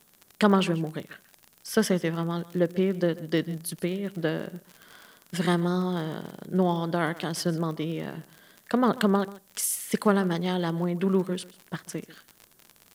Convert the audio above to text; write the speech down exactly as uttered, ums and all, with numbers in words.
comment je vais mourir. Ça, ça a été vraiment le pire de, de, du pire, de vraiment euh, noir dark, à se demander euh, comment, comment, c'est quoi la manière la moins douloureuse pour partir.